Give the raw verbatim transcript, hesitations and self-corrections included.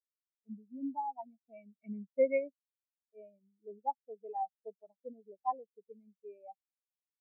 en vivienda, daños en, en enseres, en los gastos de las corporaciones locales que tienen que